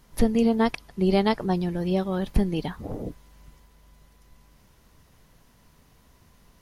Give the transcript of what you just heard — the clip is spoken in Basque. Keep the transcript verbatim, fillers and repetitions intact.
Agertzen direnak, direnak baino lodiago agertzen dira.